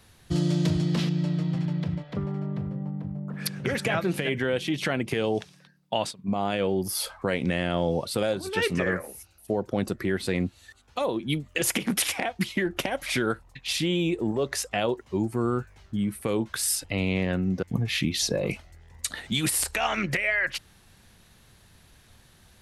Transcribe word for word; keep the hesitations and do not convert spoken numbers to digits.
Here's Captain Phaedra. She's trying to kill awesome Miles right now. So that is just another do? four points of piercing. Oh, you escaped cap your capture. She looks out over you folks, and what does she say? You scum dare